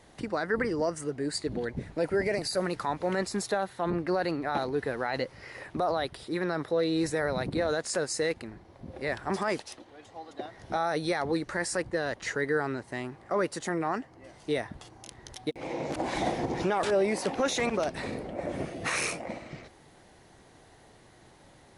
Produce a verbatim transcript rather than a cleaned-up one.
People, everybody loves the boosted board. Like, we were getting so many compliments and stuff. I'm letting uh, Luca ride it. But, like, even the employees, they were like, yo, that's so sick. And, yeah, I'm hyped. Do I just hold it down? Uh, yeah, will you press, like, the trigger on the thing? Oh, wait, to turn it on? Yeah. Yeah. yeah. Not really used to pushing, but...